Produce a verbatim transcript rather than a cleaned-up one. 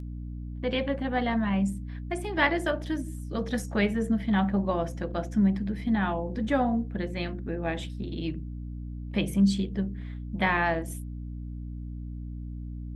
Daria para trabalhar mais. Mas tem várias outras, outras coisas no final que eu gosto. Eu gosto muito do final do John, por exemplo. Eu acho que fez sentido. Das